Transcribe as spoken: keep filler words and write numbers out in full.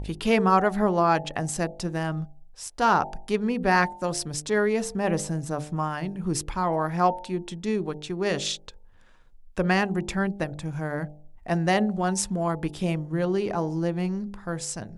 She came out of her lodge and said to them, "Stop, give me back those mysterious medicines of mine, whose power helped you to do what you wished." The man returned them to her, and then once more became really a living person.